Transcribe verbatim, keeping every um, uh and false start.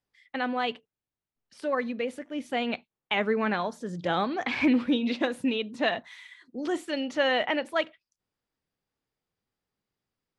And I'm like, so are you basically saying everyone else is dumb and we just need to listen to, and it's like,